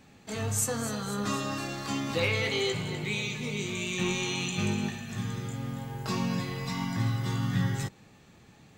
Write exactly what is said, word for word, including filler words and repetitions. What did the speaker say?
And so let it be.